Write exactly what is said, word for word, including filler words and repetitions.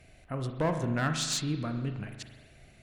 I was above the Nares Sea by midnight.